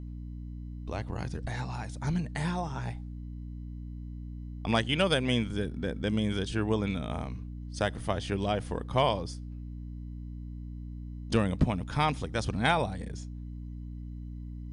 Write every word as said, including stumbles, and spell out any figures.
Black Rise are allies. I'm an ally. I'm like, you know, that means that that, that means that you're willing to um, sacrifice your life for a cause during a point of conflict. That's what an ally is.